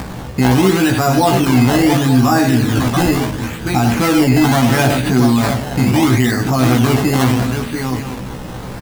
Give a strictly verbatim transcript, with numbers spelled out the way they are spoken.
And even if I wasn't made invited to speak, I'd certainly do my best to, uh, to be here, because I do feel